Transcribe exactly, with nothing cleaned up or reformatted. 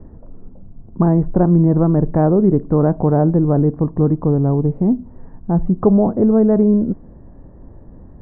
maestra Minerva Mercado, directora coral del Ballet Folclórico de la U D G, así como el bailarín